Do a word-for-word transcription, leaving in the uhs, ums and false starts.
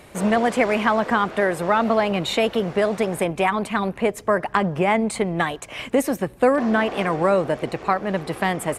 Military helicopters rumbling and shaking buildings in downtown Pittsburgh again tonight. This was the third night in a row that the Department of Defense has